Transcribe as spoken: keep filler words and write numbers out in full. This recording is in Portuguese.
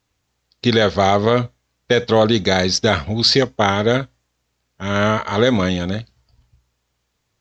que levava petróleo e gás da Rússia para a Alemanha, né?